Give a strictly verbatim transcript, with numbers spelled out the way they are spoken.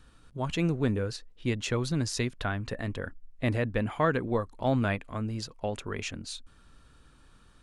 Watching the windows, he had chosen a safe time to enter, and had been hard at work all night on these alterations.